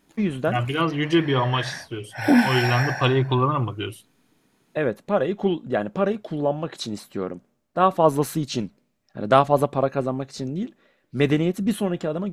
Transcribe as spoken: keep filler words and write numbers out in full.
Bu yüzden Ya biraz yüce bir amaç istiyorsun. O yüzden de parayı kullanır mı diyorsun? evet, parayı kul yani parayı kullanmak için istiyorum. Daha fazlası için. Yani daha fazla para kazanmak için değil, medeniyeti bir sonraki adıma